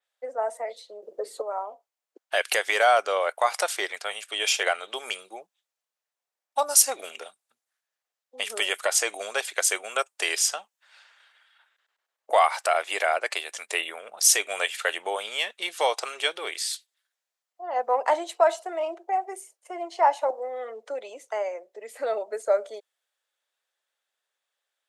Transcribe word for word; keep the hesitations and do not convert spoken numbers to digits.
lá certinho do pessoal. É, porque a virada, ó, é quarta-feira, então a gente podia chegar no domingo ou na segunda. A gente uhum. podia ficar segunda, e fica segunda, terça, quarta a virada, que é dia trinta e um, segunda a gente fica de boinha e volta no dia dois. É bom. A gente pode também ver se a gente acha algum turista, é, turista não, o pessoal que